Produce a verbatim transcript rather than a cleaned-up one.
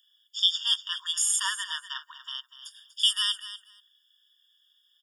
He hit at least seven of them with it. He then